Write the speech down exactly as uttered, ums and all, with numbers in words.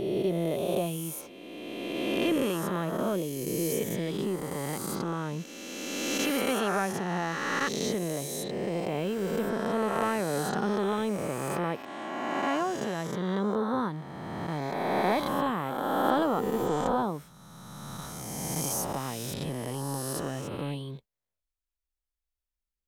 days. It's my colleague who sits in the cubicle next to mine. She was busy writing her action list today with different coloured biros to underline things like priority item number one, red flag, follow up before twelve. I despise Kimberly Mondsworth Green.